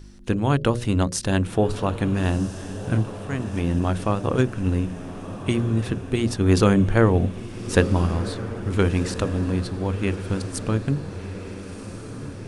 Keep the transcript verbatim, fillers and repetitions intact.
Then why doth he not stand forth like a man, and befriend me and my father openly, even if it be to his own peril?" said Miles, reverting stubbornly to what he had first spoken.